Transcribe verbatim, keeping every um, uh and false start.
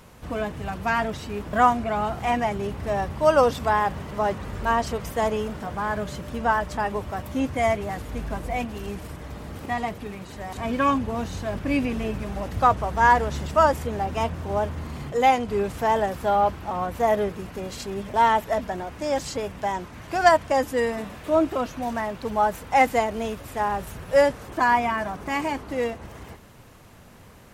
Gyakorlatilag városi rangra emelik Kolozsvárt, vagy mások szerint a városi kiváltságokat kiterjesztik az egész településre. Egy rangos privilégiumot kap a város, és valószínűleg ekkor lendül fel ez a, az erődítési láz ebben a térségben. Következő fontos momentum az ezernégyszázöt tájára tehető,